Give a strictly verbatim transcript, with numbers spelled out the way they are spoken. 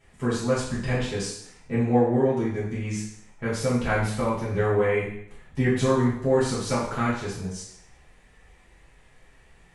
for it's less pretentious and more worldly than these have sometimes felt in their way, the absorbing force of self-consciousness.